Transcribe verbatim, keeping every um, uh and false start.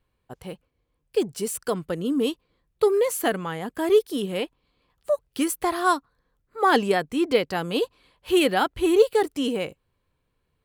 ہے کہ جس کمپنی میں تم نے سرمایہ کاری کی ہے وہ کس طرح مالیاتی ڈیٹا میں ہیرا پھیری کرتی ہے۔